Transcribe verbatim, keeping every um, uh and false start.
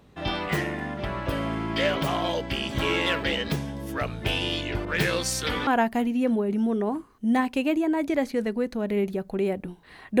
They'll all be hearing from me real soon. Marakaririe mweri muno na akigeria na njira ciothe gwitwaririria kuri andu.